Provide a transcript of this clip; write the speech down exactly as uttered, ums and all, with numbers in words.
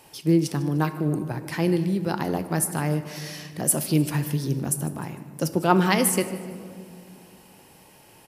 Ich will nicht nach Monaco, über keine Liebe, I like my style. Da ist auf jeden Fall für jeden was dabei. Das Programm heißt jetzt